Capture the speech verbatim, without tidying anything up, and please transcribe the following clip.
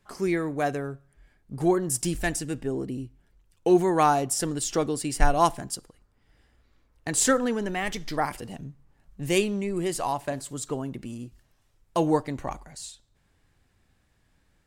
clear whether Gordon's defensive ability overrides some of the struggles he's had offensively. And certainly when the Magic drafted him, they knew his offense was going to be a work in progress.